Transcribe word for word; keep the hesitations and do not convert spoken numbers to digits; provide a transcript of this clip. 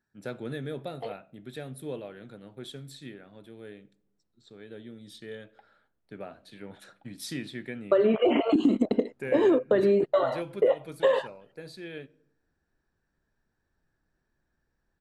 你在国内没有办法，你不这样做，老人可能会生气，然后就会所谓的用一些，对吧？这种语气去跟你，我理解你，对，你就我理解你就不得不遵守。但是